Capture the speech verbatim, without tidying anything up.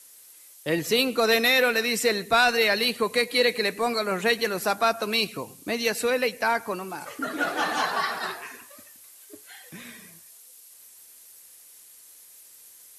El cinco de enero le dice el padre al hijo, ¿qué quiere que le ponga a los reyes los zapatos, mi hijo? Media suela y taco nomás.